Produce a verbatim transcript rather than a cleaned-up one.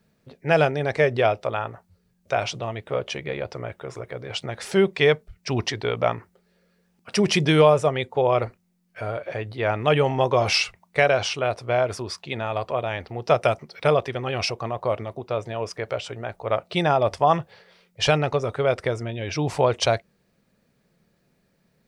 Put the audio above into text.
Ne lennének egyáltalán társadalmi költségei a tömegközlekedésnek, főképp csúcsidőben. A csúcsidő az, amikor egy ilyen nagyon magas kereslet versus kínálat arányt mutat, tehát relatíve nagyon sokan akarnak utazni ahhoz képest, hogy mekkora kínálat van, és ennek az a következménye, hogy zsúfoltság,